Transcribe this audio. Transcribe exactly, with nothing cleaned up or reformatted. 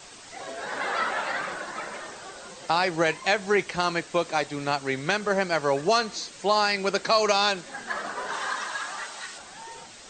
I've read every comic book. I do not remember him ever once flying with a coat on.